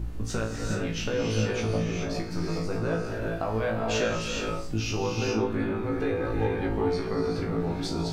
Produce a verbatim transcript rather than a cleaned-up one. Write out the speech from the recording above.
Це інше, я вже що там вже всіх це зараз зайде, але ще жодної людини не було, якої з якою потрібно було після